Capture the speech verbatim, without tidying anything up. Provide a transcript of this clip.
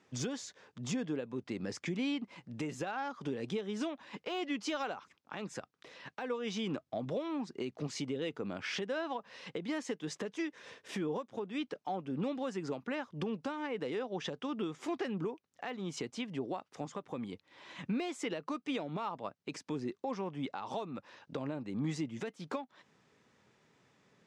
Zeus, dieu de la beauté masculine, des arts, de la guérison et du tir à l'arc. Rien que ça. À l'origine, en bronze et considérée comme un chef-d'œuvre, eh bien cette statue fut reproduite en de nombreux exemplaires, dont un est d'ailleurs au château de Fontainebleau, à l'initiative du roi François Ier. Mais c'est la copie en marbre, exposée aujourd'hui à Rome dans l'un des musées du Vatican,